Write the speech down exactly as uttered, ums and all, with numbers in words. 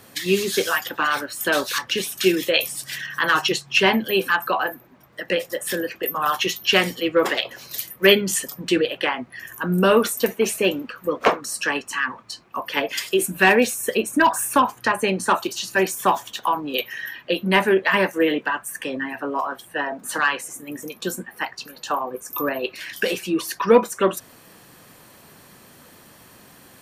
use it like a bar of soap. I just do this, and I'll just gently, if I've got a, a bit that's a little bit more, I'll just gently rub it, rinse and do it again, and most of this ink will come straight out. Okay, it's very, it's not soft as in soft, it's just very soft on you. It never, I have really bad skin, I have a lot of um, psoriasis and things, and it doesn't affect me at all. It's great. But if you scrub, scrub,